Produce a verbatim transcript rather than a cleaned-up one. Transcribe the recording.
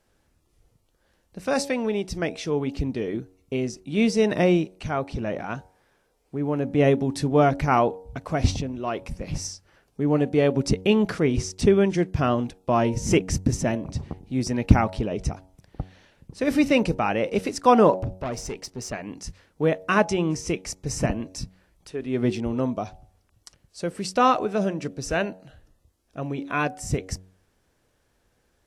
The first thing we need to make sure we can do is, using a calculator, we want to be able to work out a question like this. We want to be able to increase two hundred pounds by six percent using a calculator. So if we think about it, if it's gone up by six percent, we're adding six percent to the original number. So if we start with one hundred percent and we add six percent,